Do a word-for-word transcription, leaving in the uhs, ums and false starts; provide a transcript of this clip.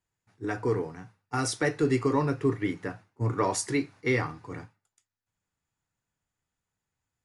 La corona ha aspetto di corona turrita, con rostri e ancora.